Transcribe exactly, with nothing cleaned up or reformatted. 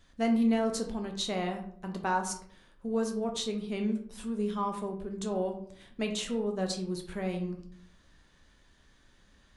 Then he knelt upon a chair, and Basque, who was watching him through the half-open door, made sure that he was praying.